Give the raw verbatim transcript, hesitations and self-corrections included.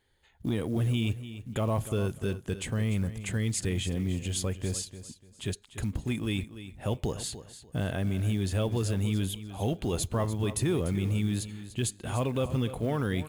you know, when he got off the, the, the train at the train station, I mean, just like this, just completely helpless. Uh, I mean, he was helpless and he was hopeless probably too. I mean, he was just huddled up in the corner. He